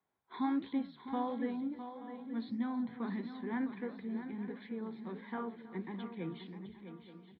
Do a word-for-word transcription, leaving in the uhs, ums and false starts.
Huntley Spaulding was known for his philanthropy in the fields of health and education.